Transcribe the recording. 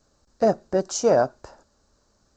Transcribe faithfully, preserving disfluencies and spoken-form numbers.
Öppet köp.